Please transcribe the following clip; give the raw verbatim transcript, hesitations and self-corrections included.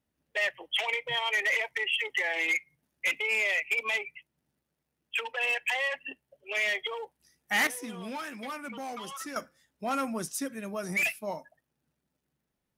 that's from twenty down in the F S U game, and then he makes two bad passes when you actually one one of the ball was tipped. One of them was tipped and it wasn't his fault.